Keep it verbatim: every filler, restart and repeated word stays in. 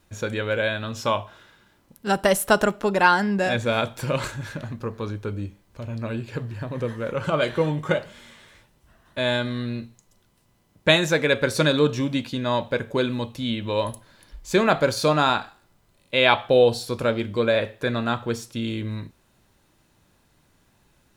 Pensa di avere, non so... La testa troppo grande. Esatto, a proposito di paranoie che abbiamo davvero. Vabbè, comunque, ehm, pensa che le persone lo giudichino per quel motivo. Se una persona è a posto, tra virgolette, non ha questi...